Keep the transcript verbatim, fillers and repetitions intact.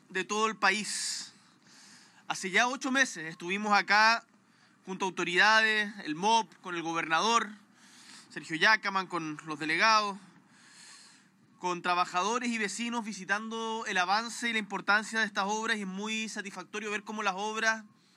de todo el país. Hace ya ocho meses estuvimos acá junto a autoridades, el M O B, con el gobernador, Sergio Yacaman, con los delegados, con trabajadores y vecinos visitando el avance y la importancia de estas obras, y es muy satisfactorio ver cómo las obras